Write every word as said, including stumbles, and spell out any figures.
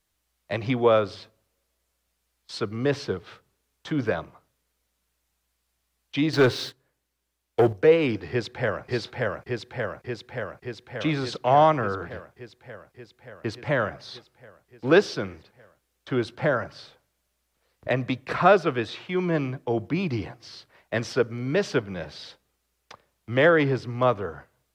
and he was submissive to them. Jesus obeyed his parents, his parent, his parent, his parent, his parent. Jesus honored his parent, his parent, his parents, listened to his parents. And because of his human obedience and submissiveness, Mary, his mother,